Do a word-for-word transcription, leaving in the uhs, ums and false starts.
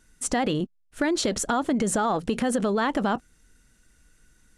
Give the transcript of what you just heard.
study, friendships often dissolve because of a lack of opportunity.